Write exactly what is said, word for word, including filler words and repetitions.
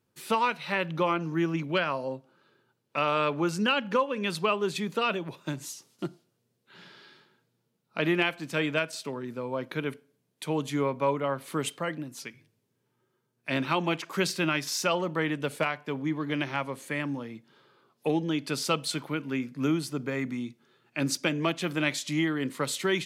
thought had gone really well uh, was not going as well as you thought it was. I didn't have to tell you that story, though. I could have told you about our first pregnancy and how much Krista and I celebrated the fact that we were going to have a family, only to subsequently lose the baby and spend much of the next year in frustration